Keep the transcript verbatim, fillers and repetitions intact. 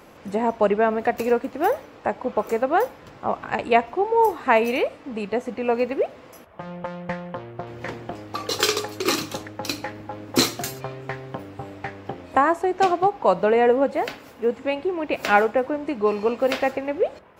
जहाँ परिबा आम काटिक रखिथिबा ताकू पकेदबा या मु हाई रे दीटा सीटी लगेदेवी। ता सहित हम कदली आलू भजा जो कि मुझे आलूटा को एमती गोल गोल कर काटी नेबी।